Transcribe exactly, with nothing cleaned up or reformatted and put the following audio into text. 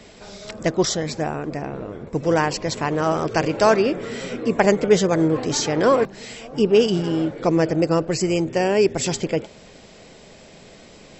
de curses de, de populars que es fan al territori i per tant també és una bona notícia, no? I bé, i com a, també com a presidenta, i per això estic aquí.